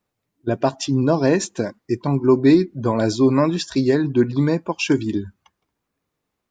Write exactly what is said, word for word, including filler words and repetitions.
La partie nord-est est englobée dans la zone industrielle de Limay-Porcheville.